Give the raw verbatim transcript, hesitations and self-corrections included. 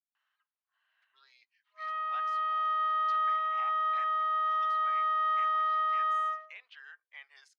really be flexible to make it happen. And we feel this way, and when he gets injured and his